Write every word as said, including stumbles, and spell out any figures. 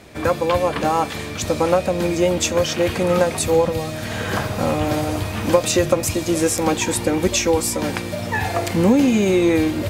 Когда была вода, чтобы она там нигде ничего шлейкой не натерла. Вообще там следить за самочувствием, вычесывать. Ну и